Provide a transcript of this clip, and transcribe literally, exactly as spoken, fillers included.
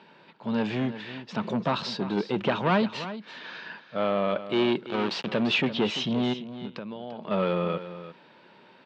qu'on a vu, c'est un comparse de Edgar Wright. Euh, et euh, c'est un monsieur qui a signé notamment euh,